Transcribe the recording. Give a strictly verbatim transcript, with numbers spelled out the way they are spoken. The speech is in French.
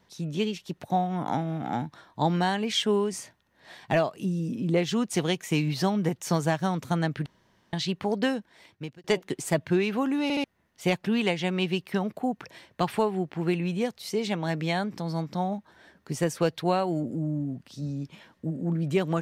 qui dirige, qui prend en, en, en main les choses. Alors, il, il ajoute, c'est vrai que c'est usant d'être sans arrêt en train d'impulser l'énergie pour deux, mais peut-être que ça peut évoluer. C'est-à-dire que lui, il n'a jamais vécu en couple. Parfois, vous pouvez lui dire, tu sais, j'aimerais bien de temps en temps que ça soit toi ou, ou, qui, ou, ou lui dire, moi,